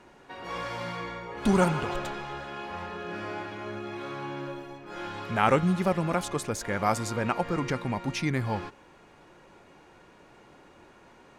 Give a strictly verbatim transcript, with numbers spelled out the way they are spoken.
Turandot. Národní divadlo Moravskoslezské vás zve na operu Giacomo Pucciniho